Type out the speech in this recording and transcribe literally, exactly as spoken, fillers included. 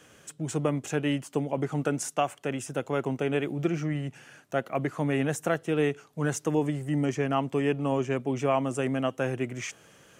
způsobem předejít tomu, abychom ten stav, který si takové kontejnery udržují, tak abychom jej nestratili. U nestavových víme, že je nám to jedno, že je používáme zejména tehdy, když